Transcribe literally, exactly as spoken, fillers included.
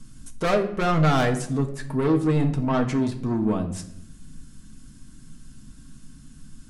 The dark brown eyes looked gravely into Marjorie's blue ones.